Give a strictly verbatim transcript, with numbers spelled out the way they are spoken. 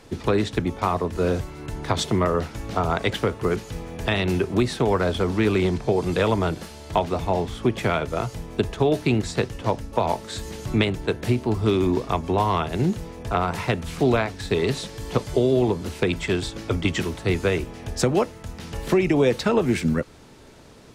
We're pleased to be part of the customer uh, expert group, and we saw it as a really important element of the whole switchover. The talking set-top box meant that people who are blind uh, had full access to all of the features of digital T V. So what free-to-air television